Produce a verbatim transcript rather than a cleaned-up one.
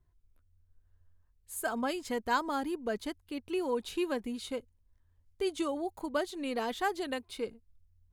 સમય જતાં મારી બચત કેટલી ઓછી વધી છે તે જોવું ખૂબ જ નિરાશાજનક છે.